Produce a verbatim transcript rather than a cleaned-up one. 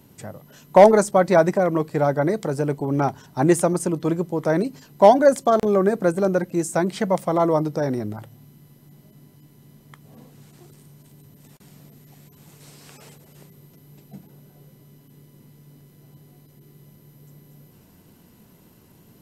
Congress party అధికారంలోకి రాగానే ప్రజలకు ఉన్న అన్ని సమస్యలు తొలగిపోతాయని, కాంగ్రెస్ పాలనలోనే ప్రజలందరికీ సంక్షేమ ఫలాలు అందుతాయని అన్నారు.